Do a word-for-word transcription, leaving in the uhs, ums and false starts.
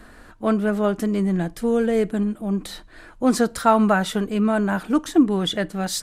Und wir wollten in der Natur leben und unser Traum war schon immer, nach Luxemburg etwas